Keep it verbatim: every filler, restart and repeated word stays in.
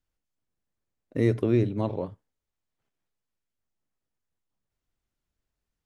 اي طويل مرة.